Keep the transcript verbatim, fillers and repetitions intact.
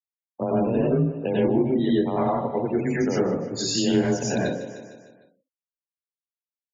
By then, they wouldn't be a part of your future, the C E O had said.